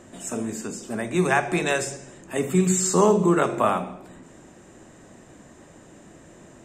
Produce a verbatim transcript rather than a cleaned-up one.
services. When I give happiness, I feel so good, Appa.